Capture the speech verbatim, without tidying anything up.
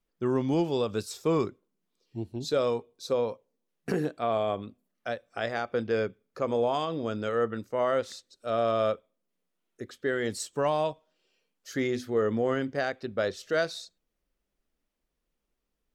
the removal of its food. Mm-hmm. So, so um, I, I happened to come along when the urban forest uh, experienced sprawl. Trees were more impacted by stress.